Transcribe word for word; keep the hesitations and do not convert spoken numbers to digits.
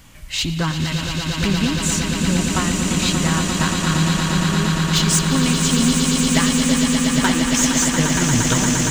Și doamnele, priviți de o parte și de alta și spuneți-mi dacă mai există vreun domn